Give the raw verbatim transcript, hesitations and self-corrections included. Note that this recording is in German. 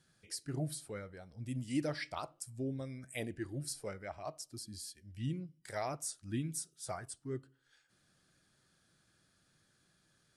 Berufsfeuerwehren. Und in jeder Stadt, wo man eine Berufsfeuerwehr hat, das ist in Wien, Graz, Linz, Salzburg,